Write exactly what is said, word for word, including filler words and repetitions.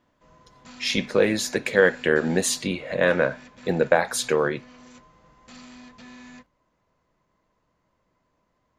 She plays the character Misty Hannah in the backstory.